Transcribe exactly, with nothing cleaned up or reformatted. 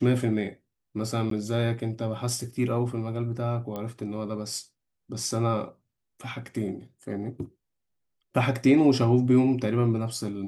مية في المية. مثلا مش زيك انت بحثت كتير أوي في المجال بتاعك وعرفت ان هو ده بس. بس انا في حاجتين، فاهمني؟ في حاجتين وشغوف بيهم تقريبا بنفس